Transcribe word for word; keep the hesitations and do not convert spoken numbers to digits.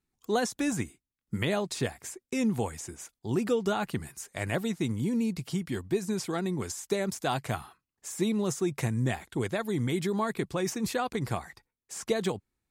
Less busy. Mail checks, invoices, legal documents, and everything you need to keep your business running with Stamps dot com. Seamlessly connect with every major marketplace and shopping cart. Schedule